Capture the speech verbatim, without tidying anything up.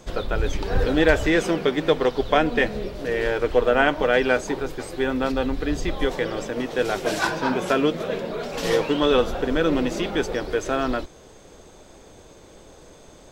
estatales. Pues mira, sí es un poquito preocupante. Eh, recordarán por ahí las cifras que se estuvieron dando en un principio que nos emite la Comisión de Salud. Eh, fuimos de los primeros municipios que empezaron a